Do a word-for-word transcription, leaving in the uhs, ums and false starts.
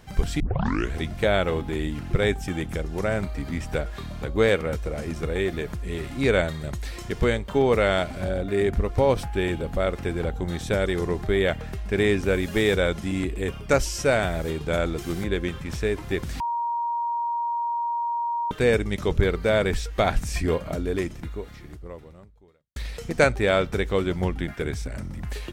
possibile rincaro dei prezzi dei carburanti vista la guerra tra Israele e Iran. E poi ancora eh, le proposte da parte della commissaria europea Teresa Ribera di eh, tassare dal duemilaventisette termico per dare spazio all'elettrico, ci riprovano ancora, e tante altre cose molto interessanti.